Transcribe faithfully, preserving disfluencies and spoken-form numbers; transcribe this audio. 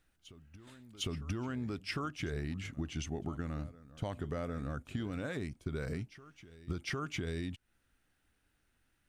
So during the church age, which is what we're going to talk about in our Q and A today, the church age